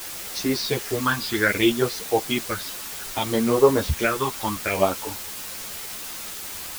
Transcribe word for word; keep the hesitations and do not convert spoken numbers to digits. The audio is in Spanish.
sí se fuman cigarrillos o pipas, a menudo mezclado con tabaco.